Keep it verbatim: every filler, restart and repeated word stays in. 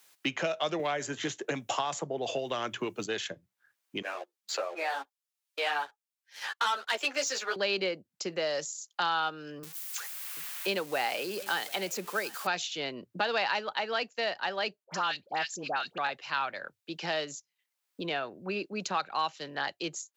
because otherwise it's just impossible to hold on to a position, you know? So, yeah. Yeah. Um, I think this is related to this um, in a way, uh, and it's a great question. By the way, I, I like the I like Todd asking about dry powder because, you know, we we talk often that it's